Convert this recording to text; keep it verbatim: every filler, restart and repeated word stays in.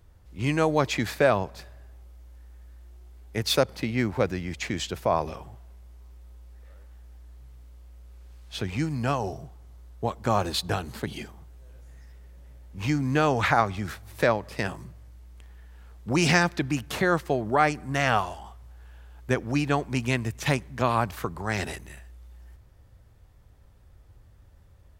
You know what you felt. It's up to you whether you choose to follow. So you know what God has done for you. You know how you felt Him. We have to be careful right now that we don't begin to take God for granted.